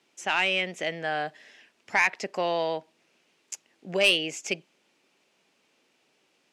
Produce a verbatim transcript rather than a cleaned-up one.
science and the practical ways to